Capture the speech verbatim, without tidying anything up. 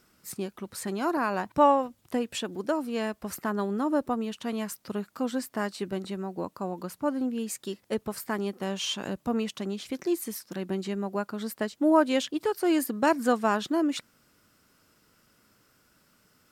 istnieje klub seniora, ale po tej przebudowie powstaną nowe pomieszczenia, z których korzystać będzie mogło koło gospodyń wiejskich. Powstanie też pomieszczenie świetlicy, z której będzie mogła korzystać młodzież. I to, co jest bardzo ważne, myślę,